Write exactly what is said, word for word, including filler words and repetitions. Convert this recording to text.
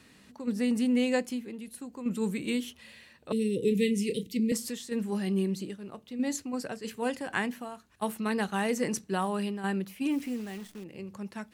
Sehen Sie negativ in die Zukunft, so wie ich? Und wenn Sie optimistisch sind, woher nehmen Sie Ihren Optimismus? Also ich wollte einfach auf meiner Reise ins Blaue hinein mit vielen, vielen Menschen in Kontakt